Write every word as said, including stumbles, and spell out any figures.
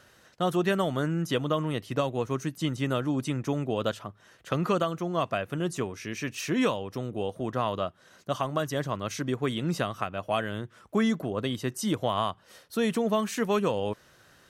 那昨天呢，我们节目当中也提到过，说近期呢入境中国的乘乘客当中啊，百分之九十是持有中国护照的。那航班减少呢，势必会影响海外华人归国的一些计划啊。所以中方是否有